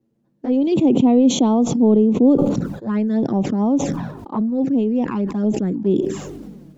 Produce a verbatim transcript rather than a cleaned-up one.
The unit can carry shelves holding food, linen or files, or move heavy items like beds.